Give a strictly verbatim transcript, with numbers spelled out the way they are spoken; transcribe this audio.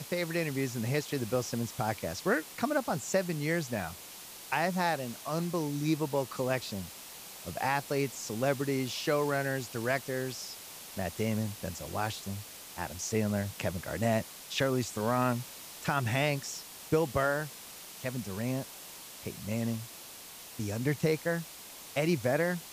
favorite interviews in the history of the Bill Simmons podcast. We're coming up on seven years now. I've had an unbelievable collection of athletes, celebrities, showrunners, directors, Matt Damon, Denzel Washington, Adam Sandler, Kevin Garnett, Charlize Theron, Tom Hanks, Bill Burr, Kevin Durant, Peyton Manning, The Undertaker, Eddie Vedder,